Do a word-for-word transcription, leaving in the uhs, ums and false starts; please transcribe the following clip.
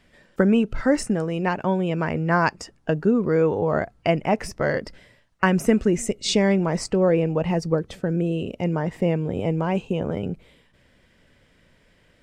For me personally, not only am I not a guru or an expert, I'm simply sharing my story and what has worked for me and my family and my healing.